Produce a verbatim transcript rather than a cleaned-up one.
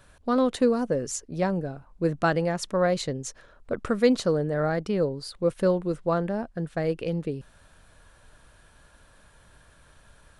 One or two others, younger, with budding aspirations, but provincial in their ideals, were filled with wonder and vague envy.